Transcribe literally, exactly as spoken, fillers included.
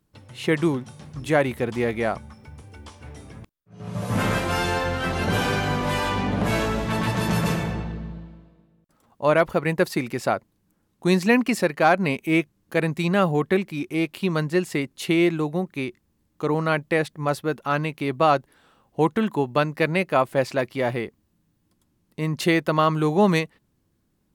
Schedule जारी कर दिया गया। और अब खबरें तफसील के साथ। क्वींसलैंड की सरकार ने एक करंटीना होटल की एक ही मंजिल से छः लोगों के कोरोना टेस्ट मस्बत आने के बाद होटल को बंद करने का फैसला किया है। इन छः तमाम लोगों में